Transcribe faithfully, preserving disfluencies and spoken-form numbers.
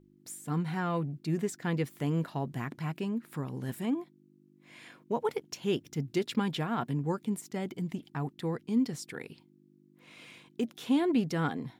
somehow do this kind of thing called backpacking for a living? What would it take to ditch my job and work instead in the outdoor industry? It can be done,